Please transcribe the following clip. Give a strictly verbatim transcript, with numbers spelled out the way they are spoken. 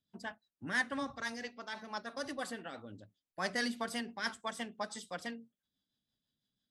हुन्छ माटोमा प्राङ्गारिक पदार्थको मात्रा कति पर्सेन्ट रहेको हुन्छ पैंतालीस पर्सेन्ट पाँच पर्सेन्ट पच्चीस पर्सेन्ट